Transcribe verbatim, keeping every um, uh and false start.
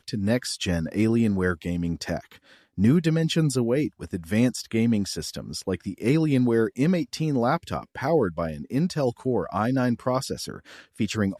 to next-gen Alienware gaming tech. New dimensions await with advanced gaming systems like the Alienware M eighteen laptop powered by an Intel Core i nine processor featuring